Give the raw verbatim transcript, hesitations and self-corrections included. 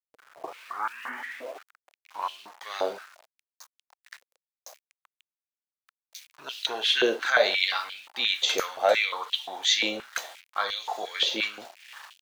那个是太阳、地球，还有土星，还有火星，